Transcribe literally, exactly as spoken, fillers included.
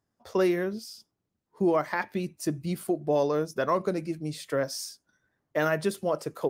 players who are happy to be footballers, that aren't going to give me stress, and I just want to coach